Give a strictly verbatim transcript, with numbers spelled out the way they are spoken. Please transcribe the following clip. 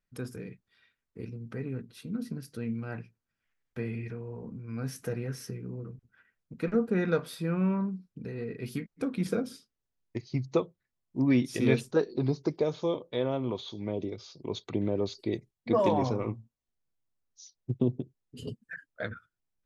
desde el Imperio Chino, si no estoy mal, pero no estaría seguro. Creo que la opción de Egipto, quizás. Egipto. Uy, en Sí, es. este, en este caso eran los sumerios los primeros que, que No. utilizaron. Bueno,